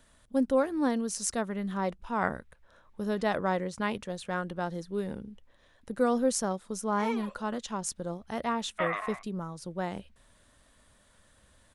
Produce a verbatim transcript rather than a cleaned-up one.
When Thornton Lyne was discovered in Hyde Park, with Odette Rider's nightdress round about his wound, the girl herself was lying in a cottage hospital at Ashford, fifty miles away.